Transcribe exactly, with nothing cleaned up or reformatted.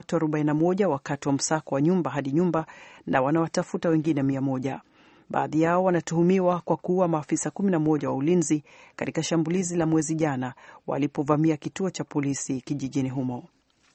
watu arobaini na moja wakati wa msako wa nyumba hadi nyumba na wanawatafuta wengine mia moja. Baadhi yao wanatuhumiwa kwa kuua maafisa kumi na moja wa ulinzi katika shambulizi la mwezi jana walipovamia kituo cha polisi kijijini humo.